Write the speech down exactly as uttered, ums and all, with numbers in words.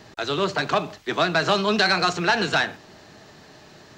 Also los, dann kommt. Wir wollen bei Sonnenuntergang aus dem Lande sein.